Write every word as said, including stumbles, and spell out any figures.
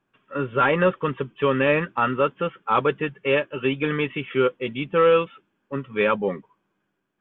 Seines konzeptionellen Ansatzes arbeitet er regelmäßig für Editorials und Werbung.